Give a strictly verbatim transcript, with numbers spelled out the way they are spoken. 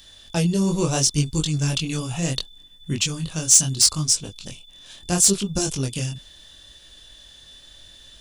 "I know who has been putting that in your head," rejoined her son disconsolately. "That's little Bethel again.